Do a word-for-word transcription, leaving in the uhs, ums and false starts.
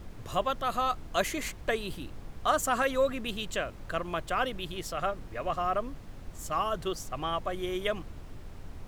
भवतः अशिष्टैः असहयोगिभिः च कर्मचारिभिः सह व्यवहारं साधु समापयेयम्।